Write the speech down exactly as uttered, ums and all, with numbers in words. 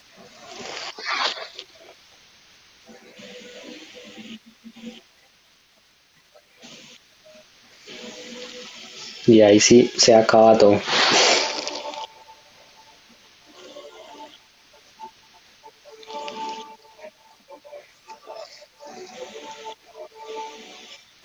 Y ahí sí se acaba todo.